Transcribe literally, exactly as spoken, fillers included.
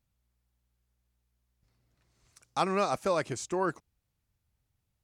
I don't know. I feel like historically